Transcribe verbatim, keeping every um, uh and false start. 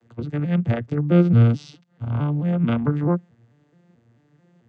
It was going to impact their business. Uh, we have members work